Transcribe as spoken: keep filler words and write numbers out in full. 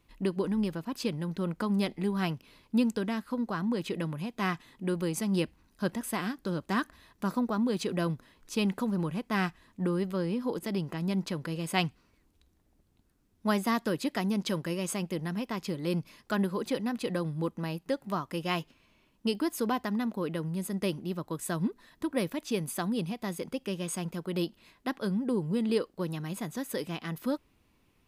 được Bộ Nông nghiệp và Phát triển Nông thôn công nhận lưu hành, nhưng tối đa không quá mười triệu đồng một hectare đối với doanh nghiệp, hợp tác xã, tổ hợp tác và không quá mười triệu đồng trên không phẩy một hectare đối với hộ gia đình cá nhân trồng cây gai xanh. Ngoài ra, tổ chức cá nhân trồng cây gai xanh từ năm hectare trở lên còn được hỗ trợ năm triệu đồng một máy tước vỏ cây gai. Nghị quyết số ba trăm tám mươi lăm của Hội đồng Nhân dân tỉnh đi vào cuộc sống, thúc đẩy phát triển sáu nghìn hectare diện tích cây gai xanh theo quy định, đáp ứng đủ nguyên liệu của nhà máy sản xuất sợi gai An Phước.